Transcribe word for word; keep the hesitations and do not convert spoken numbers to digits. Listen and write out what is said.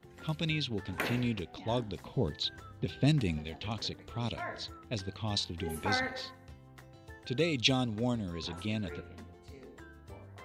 Companies will continue to clog the courts defending their toxic products as the cost of doing business. Today, John Warner is again at the